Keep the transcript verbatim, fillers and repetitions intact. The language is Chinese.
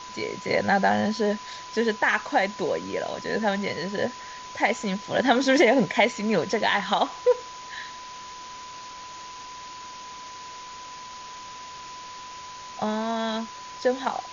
姐姐，那当然是就是大快朵颐了。我觉得他们简直是太幸福了，他们是不是也很开心有这个爱好？嗯，真好。